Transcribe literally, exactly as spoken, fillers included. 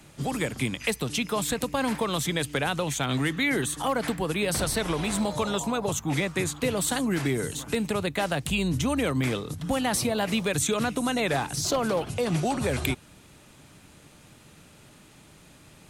Burger King. Estos chicos se toparon con los inesperados Angry Birds. Ahora tú podrías hacer lo mismo con los nuevos juguetes de los Angry Birds. Dentro de cada King Junior Meal. Vuela hacia la diversión a tu manera, solo en Burger King.